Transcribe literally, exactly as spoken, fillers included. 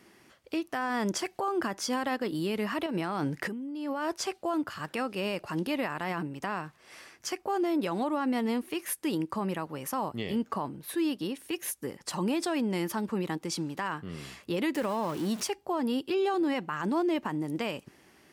일단 채권 가치 하락을 이해를 하려면 금리와 채권 가격의 관계를 알아야 합니다. 채권은 영어로 하면은 fixed income이라고 해서 예. 인컴, 수익이 fixed, 정해져 있는 상품이란 뜻입니다. 음. 예를 들어 이 채권이 일 년 후에 만 원을 받는데